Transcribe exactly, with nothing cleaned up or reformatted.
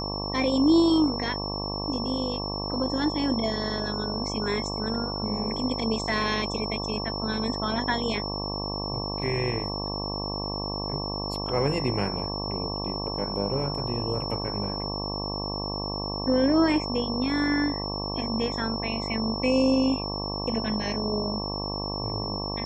Hari ini enggak. Jadi kebetulan saya udah lama lulus sih Mas, cuman hmm, mungkin kita bisa cerita-cerita pengalaman sekolah kali ya. Oke. Sekolahnya di mana dulu? Di Pekanbaru atau di luar Pekanbaru? Dulu S D-nya S D sampai S M P di Pekanbaru.